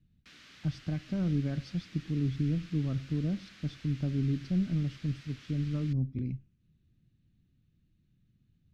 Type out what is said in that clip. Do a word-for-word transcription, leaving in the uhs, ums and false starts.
Es tracta de diverses tipologies d'obertures que es comptabilitzen en les construccions del nucli.